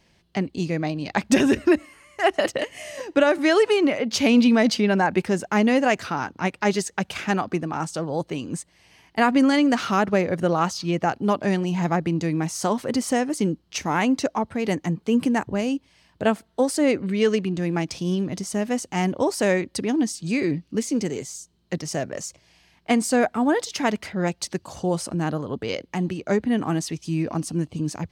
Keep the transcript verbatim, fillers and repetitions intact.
an egomaniac, doesn't it? But I've really been changing my tune on that because I know that I can't. I, I just, I cannot be the master of all things. And I've been learning the hard way over the last year that not only have I been doing myself a disservice in trying to operate and, and think in that way, but I've also really been doing my team a disservice and also, to be honest, you listening to this a disservice. And so I wanted to try to correct the course on that a little bit and be open and honest with you on some of the things I